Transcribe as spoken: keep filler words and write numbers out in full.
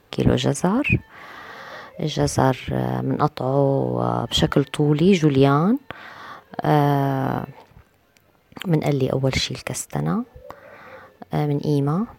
كيلو جزر. الجزر منقطعه بشكل طولي جوليان. منقلي أول شي الكستنة من قيمة،